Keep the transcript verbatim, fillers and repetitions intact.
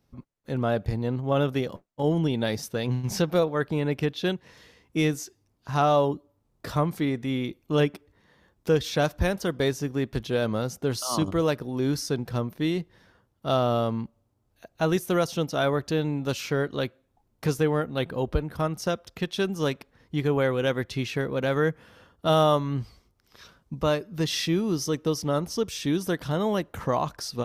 in my opinion, one of the only nice things about working in a kitchen is how comfy the, like, the chef pants are basically pajamas. They're oh. super, like, loose and comfy. Um, at least the restaurants I worked in, the shirt, like, because they weren't, like, open concept kitchens. Like, you could wear whatever t-shirt, whatever. Um, but the shoes, like, those non-slip shoes, they're kind of like Crocs